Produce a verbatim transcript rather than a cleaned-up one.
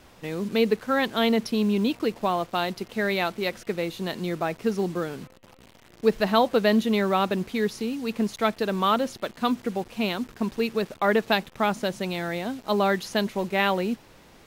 made the current I N A team uniquely qualified to carry out the excavation at nearby Kizzelbrunn. With the help of engineer Robin Piercy, we constructed a modest but comfortable camp, complete with artifact processing area, a large central galley,